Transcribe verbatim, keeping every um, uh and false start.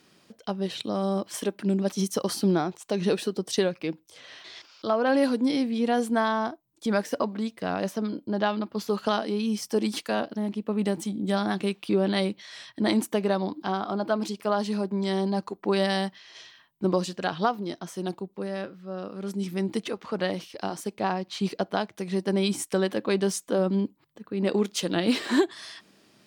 a vyšlo v srpnu dva tisíce osmnáct, takže už jsou to tři roky. Laurel je hodně i výrazná tím, jak se oblíká. Já jsem nedávno poslouchala její storíčka na nějaký povídací, dělala nějaký Q and A na Instagramu a ona tam říkala, že hodně nakupuje, nebo že teda hlavně asi nakupuje v různých vintage obchodech a sekáčích a tak, takže ten její styl je takový dost um, takový neurčený.